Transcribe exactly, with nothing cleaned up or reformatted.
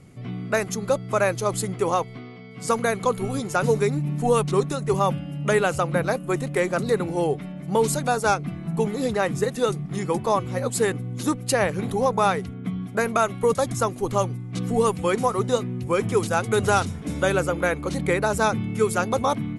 Đèn trung cấp và đèn cho học sinh tiểu học. Dòng đèn con thú hình dáng ngộ nghĩnh phù hợp đối tượng tiểu học. Đây là dòng đèn led với thiết kế gắn liền đồng hồ, màu sắc đa dạng cùng những hình ảnh dễ thương như gấu con hay ốc sên giúp trẻ hứng thú học bài. Đèn bàn Protect dòng phổ thông phù hợp với mọi đối tượng với kiểu dáng đơn giản. Đây là dòng đèn có thiết kế đa dạng, kiểu dáng bắt mắt